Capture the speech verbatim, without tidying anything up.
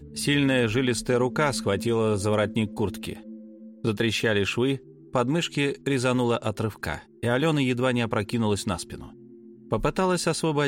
Сильная жилистая рука схватила за воротник куртки. Затрещали швы, подмышки резануло от рывка, и Алена едва не опрокинулась на спину. Попыталась освободиться.